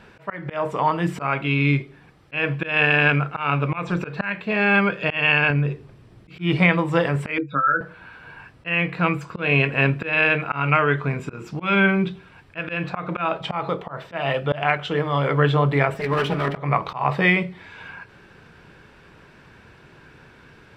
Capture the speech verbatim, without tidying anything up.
Frank bails on Usagi, and then uh, the monsters attack him, and he handles it and saves her, and comes clean. And then uh, Naru cleans his wound, and then talk about chocolate parfait, but actually in the original D L C version, they were talking about coffee.